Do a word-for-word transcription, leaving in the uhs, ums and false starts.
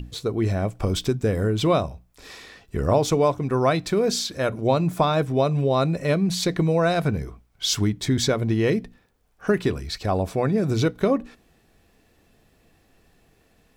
that we have posted there as well. You're also welcome to write to us at one five one one M Sycamore Avenue, Suite two seventy-eight, Hercules, California, the zip code